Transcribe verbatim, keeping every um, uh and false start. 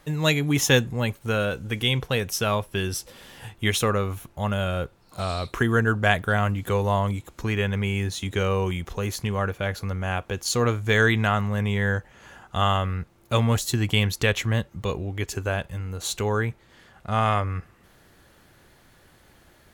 and like we said, like the the gameplay itself is you're sort of on a uh, pre-rendered background. You go along, you complete enemies, you go, you place new artifacts on the map. It's sort of very non-linear, um, almost to the game's detriment, but we'll get to that in the story. Um,